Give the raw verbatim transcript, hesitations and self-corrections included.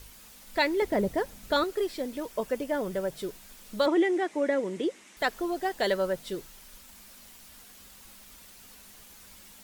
కండ్ల కనుక కాంక్రీషన్లు ఒకటిగా ఉండవచ్చు, బహుళంగా కూడా ఉండి తక్కువగా కలవవచ్చు.